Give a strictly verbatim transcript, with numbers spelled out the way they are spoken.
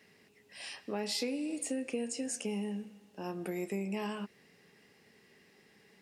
My sheets against your skin, I'm breathing out.